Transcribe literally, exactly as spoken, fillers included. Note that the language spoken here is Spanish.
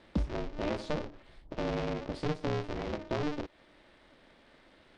Frente a eso, eh, pues sí, estamos en la electrónica.